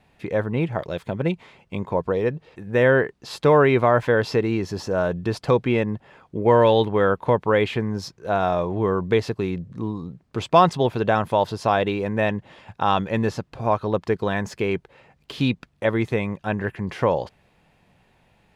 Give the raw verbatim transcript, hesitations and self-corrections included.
If you ever need HeartLife Company Incorporated, their story of Our Fair City is this uh, dystopian world where corporations uh, were basically l- responsible for the downfall of society, and then um, in this apocalyptic landscape, keep everything under control.